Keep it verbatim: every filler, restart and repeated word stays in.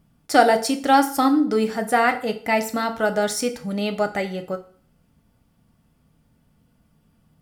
चलचित्र सन् दुई हजार एक्काइसमा प्रदर्शित हुने बताइएको